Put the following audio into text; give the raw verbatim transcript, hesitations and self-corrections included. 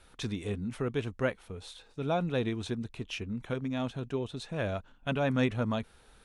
to the inn for a bit of breakfast. The landlady was in the kitchen combing out her daughter's hair, and I made her my